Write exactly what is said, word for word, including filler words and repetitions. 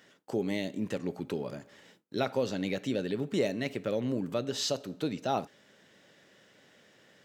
come interlocutore. La cosa negativa delle V P N è che però Mullvad sa tutto di Tav.